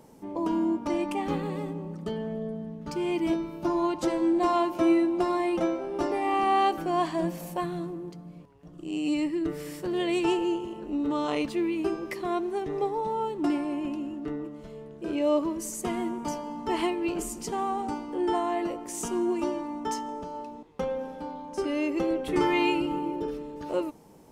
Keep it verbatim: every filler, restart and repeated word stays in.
all began. Did it forge a love you might never have found? You flee my dream come the morning. Your scent, berry star, lilac sweet. To dream of